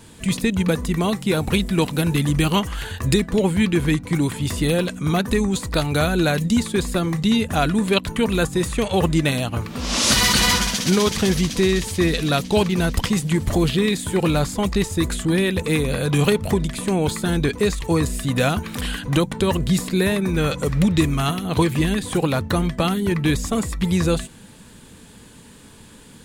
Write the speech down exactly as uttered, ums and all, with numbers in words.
du bâtiment qui abrite l'organe délibérant dépourvu de véhicules officiels. Mateusz Kanga l'a dit ce samedi à l'ouverture de la session ordinaire. Notre invitée, c'est la coordinatrice du projet sur la santé sexuelle et de reproduction au sein de S O S SIDA. Docteur Ghislaine Boudema revient sur la campagne de sensibilisation